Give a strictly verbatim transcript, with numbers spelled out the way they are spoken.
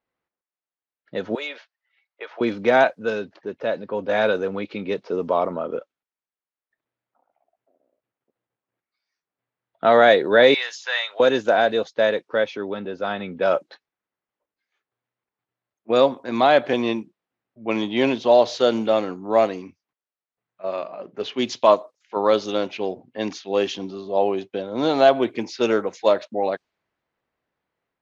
If we've if we've got the the technical data, then we can get to the bottom of it. All right, Ray is saying, what is the ideal static pressure when designing duct? Well, in my opinion, when the unit's all said and done and running, uh, the sweet spot for residential installations has always been, and then I would consider the flex more like